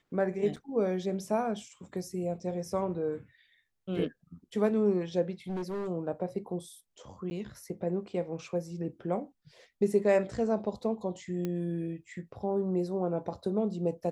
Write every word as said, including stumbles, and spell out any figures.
Malgré Ouais. tout, euh, j'aime ça. Je trouve que c'est intéressant de que, Mm. tu vois, nous, j'habite une maison, on ne l'a pas fait construire. C'est pas nous qui avons choisi les plans. Mais c'est quand même très important quand tu, tu prends une maison, un appartement, d'y mettre ta